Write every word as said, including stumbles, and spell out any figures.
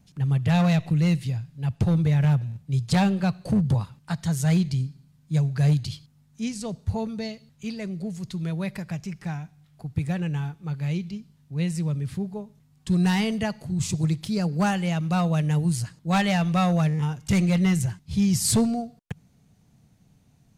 na madawa ya kulevya na pombe haramu ni janga kubwa hata zaidi ya ugaidi. Hizo pombe, ile nguvu tumeweka katika kupigana na magaidi, wezi wa mifugo, tunaenda kushughulikia wale ambao wanauza, wale ambao wanatengeneza hii sumu.